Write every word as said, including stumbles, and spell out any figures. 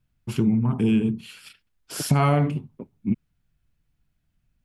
ce moment. Et ça,